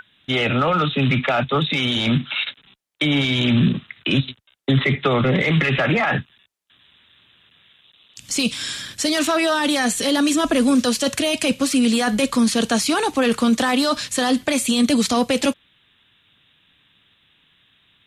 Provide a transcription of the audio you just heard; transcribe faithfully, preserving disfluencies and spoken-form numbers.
gobierno, los sindicatos y, y, y el sector empresarial. Sí. Señor Fabio Arias, eh, la misma pregunta. ¿Usted cree que hay posibilidad de concertación o por el contrario será el presidente Gustavo Petro?